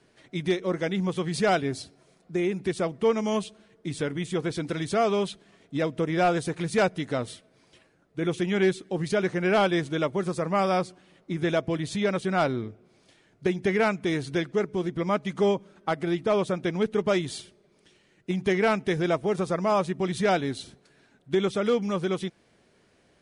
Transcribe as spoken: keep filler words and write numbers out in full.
y de organismos oficiales, de entes autónomos y servicios descentralizados y autoridades eclesiásticas, de los señores oficiales generales de las Fuerzas Armadas y de la Policía Nacional, de integrantes del cuerpo diplomático acreditados ante nuestro país, integrantes de las Fuerzas Armadas y Policiales, de los alumnos de los